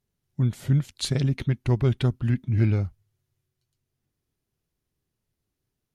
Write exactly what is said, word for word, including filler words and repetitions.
und fünfzählig mit doppelter Blütenhülle.